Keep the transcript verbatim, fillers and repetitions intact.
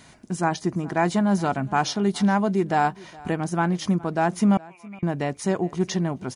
Zaštitnik građana Zoran Pašalić navodi da, prema zvaničnim podacima, na dece uključene u proces